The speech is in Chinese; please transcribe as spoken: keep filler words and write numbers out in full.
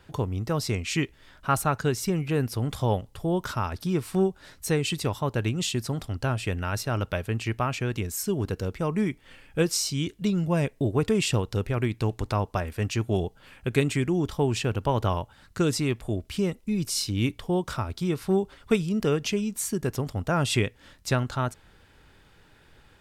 户口民调显示，哈萨克现任总统托卡耶夫在十九号的临时总统大选拿下了 百分之八十二点四五 的得票率，而其另外五位对手得票率都不到 百分之五。而根据路透社的报道，各界普遍预期托卡耶夫会赢得这一次的总统大选，将他